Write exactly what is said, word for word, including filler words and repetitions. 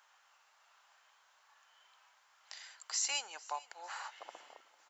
ксения попов